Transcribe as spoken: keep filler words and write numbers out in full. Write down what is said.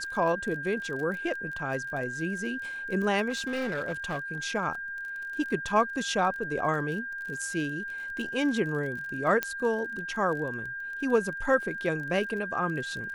called to adventure were hypnotized by Zizi in lavish manner of talking shop. He could talk the shop of the army, the sea, the engine room, the art school, the charwoman. He was a perfect young bacon of omniscience.